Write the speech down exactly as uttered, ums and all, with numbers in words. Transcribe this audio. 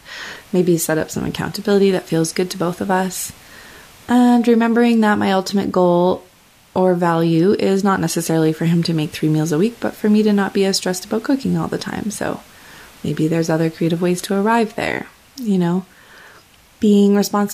Maybe set up some accountability that feels good to both of us. And remembering that my ultimate goal or value is not necessarily for him to make three meals a week, but for me to not be as stressed about cooking all the time. So maybe there's other creative ways to arrive there, you know. Being responsible